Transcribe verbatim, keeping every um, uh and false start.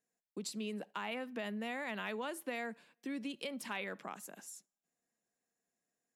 which means I have been there and I was there through the entire process.